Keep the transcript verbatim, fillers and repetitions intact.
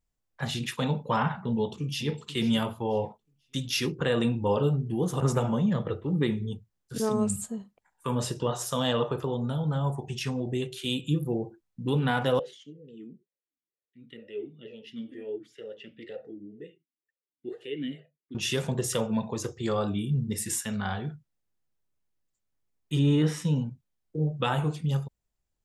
A gente foi no quarto no outro dia, porque minha avó pediu pra ela ir embora duas horas da manhã, pra tu ver. me- Assim, Nossa. foi uma situação, aí ela foi e falou, não, não, eu vou pedir um Uber aqui e vou. Do nada ela sumiu, entendeu? A gente não viu se ela tinha pegado o Uber, porque, né? Podia acontecer alguma coisa pior ali nesse cenário. E assim, o bairro que minha avó